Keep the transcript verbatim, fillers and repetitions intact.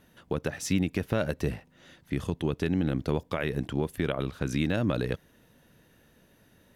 وتحسين كفاءته في خطوة من المتوقع أن توفر على الخزينة ما لا